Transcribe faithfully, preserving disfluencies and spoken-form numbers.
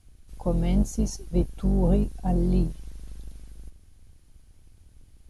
Komencis veturi al li.